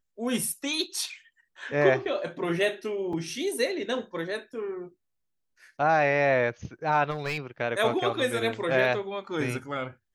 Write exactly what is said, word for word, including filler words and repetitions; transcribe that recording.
O Stitch? É. Como que é? É Projeto X ele? Não, Projeto... Ah, é. Ah, não lembro, cara. É alguma coisa, né? Projeto é, alguma coisa, sim. Claro.